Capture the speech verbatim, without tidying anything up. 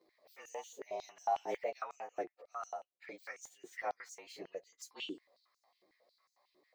for this, and uh, I think I want to like uh, preface this conversation with a tweet